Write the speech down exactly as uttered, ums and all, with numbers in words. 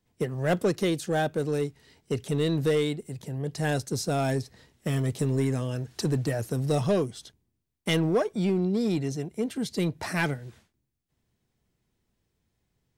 It replicates rapidly, it can invade, it can metastasize, and it can lead on to the death of the host. And what you need is an interesting pattern.